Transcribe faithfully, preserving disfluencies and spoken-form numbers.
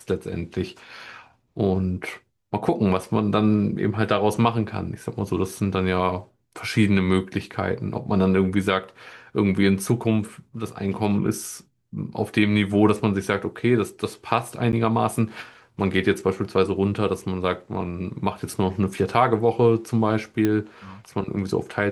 letztendlich. Und mal gucken, was man dann eben halt daraus machen kann. Ich sag mal so, das sind dann ja verschiedene Möglichkeiten. Ob man dann irgendwie sagt, irgendwie in Zukunft das Einkommen ist auf dem Niveau, dass man sich sagt, okay, das, das passt einigermaßen. Man geht jetzt beispielsweise runter, dass man sagt, man macht jetzt nur noch eine Vier-Tage-Woche zum Beispiel, dass man irgendwie so auf Teilzeit